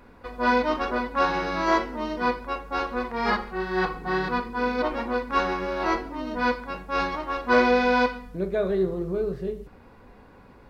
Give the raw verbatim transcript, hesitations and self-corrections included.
Le quadrille, vous le jouez aussi?